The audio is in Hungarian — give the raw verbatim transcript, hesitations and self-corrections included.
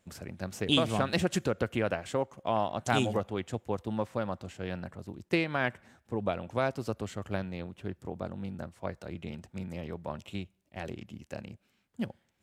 szerintem szép lassan. És a csütörtöki adások, a, a támogatói csoportunkban folyamatosan jönnek az új témák, próbálunk változatosak lenni, úgyhogy próbálunk mindenfajta igényt minél jobban kielégíteni. Jó.